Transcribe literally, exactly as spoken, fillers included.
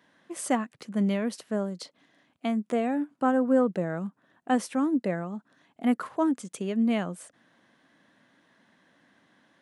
a sack to the nearest village, and there bought a wheelbarrow, a strong barrel, and a quantity of nails.